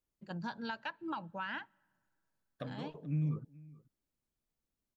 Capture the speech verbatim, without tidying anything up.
cẩn thận là cắt mỏng quá. Tầm Đấy. độ